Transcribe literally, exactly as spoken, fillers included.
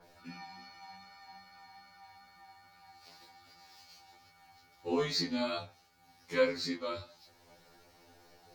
Poisina kärsivä